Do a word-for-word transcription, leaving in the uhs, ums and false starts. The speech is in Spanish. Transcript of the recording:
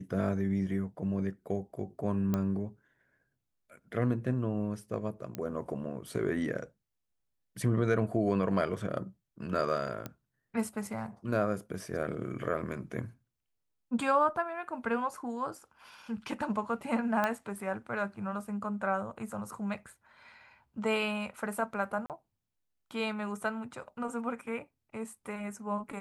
de vidrio como de coco con mango. Realmente no estaba tan bueno como se veía. Simplemente era un jugo normal, o sea, nada, Especial. nada especial realmente. Yo también me compré unos jugos que tampoco tienen nada especial, pero aquí no los he encontrado y son los Jumex de fresa plátano, que me gustan mucho. No sé por qué. Este, supongo que